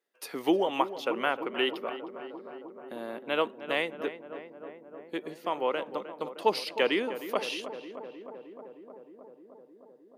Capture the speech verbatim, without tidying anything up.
två matcher med publik, va? Eh, nej, de, nej de, hur, hur fan var det? De, de torskade ju först.